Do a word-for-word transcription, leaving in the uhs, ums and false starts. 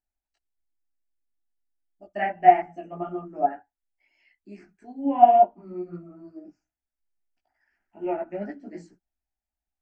Potrebbe esserlo, ma non lo è. Il tuo, mm, allora abbiamo detto che su